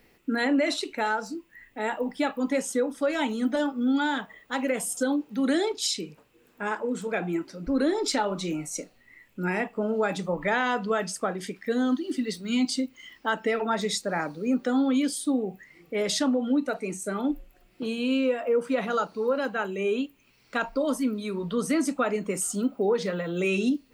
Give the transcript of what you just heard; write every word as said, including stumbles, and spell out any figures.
né? Neste caso, é, o que aconteceu foi ainda uma agressão durante a, o julgamento, durante a audiência, né? Com o advogado a desqualificando, infelizmente, até o magistrado. Então, isso é, chamou muita atenção e eu fui a relatora da lei quatorze mil duzentos e quarenta e cinco, hoje ela é lei,